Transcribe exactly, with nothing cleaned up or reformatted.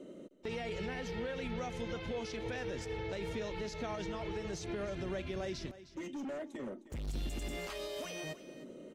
V eight, and that has really ruffled the Porsche feathers. They feel this car is not within the spirit of the regulation. We do not care.